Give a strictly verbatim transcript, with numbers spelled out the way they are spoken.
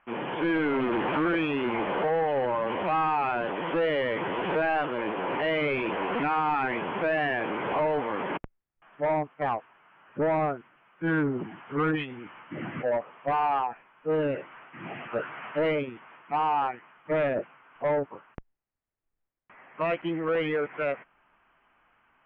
two, three, four, five, six, seven, eight, nine, ten, over. Long count. One, two, three, four, five, six, eight, nine, ten, over. Viking radio test.